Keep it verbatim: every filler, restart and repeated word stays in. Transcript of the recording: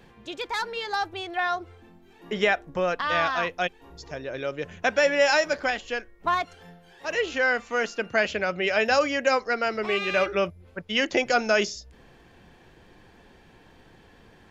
Did you tell me you love me in Rome? Yeah, but uh, ah. I, I just tell you I love you. Hey, baby, I have a question. What? What is your first impression of me? I know you don't remember me and you don't love me, but do you think I'm nice?